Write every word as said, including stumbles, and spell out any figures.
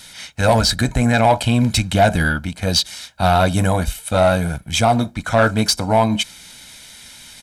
Oh, it's a good thing that all came together because, uh, you know, if uh, Jean-Luc Picard makes the wrong